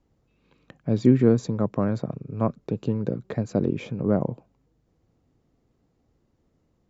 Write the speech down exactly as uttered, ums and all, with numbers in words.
As usual Singaporeans are not taking the cancellation well